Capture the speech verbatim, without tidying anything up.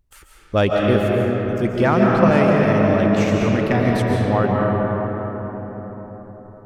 Like, if the gameplay and, like, shooter mechanics were more